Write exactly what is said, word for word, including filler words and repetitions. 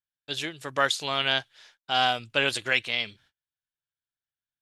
I was rooting for Barcelona, um, but it was a great game.